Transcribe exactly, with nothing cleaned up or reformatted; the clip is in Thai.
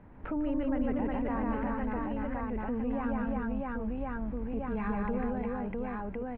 พรุ่งนี้มีวันหยุดราชการนะคะพรุ่งนี้มีวันหยุดหรือยังหรือยังหรือยังหรือยังยาวด้วยยาวด้วย